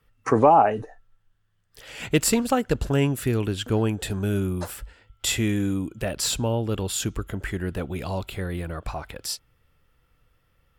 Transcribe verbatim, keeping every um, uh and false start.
provide. It seems like the playing field is going to move to that small little supercomputer that we all carry in our pockets.